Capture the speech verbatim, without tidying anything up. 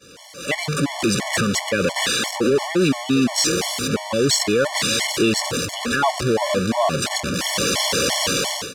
is that comes together. But what really needs the most here is an outpour of love.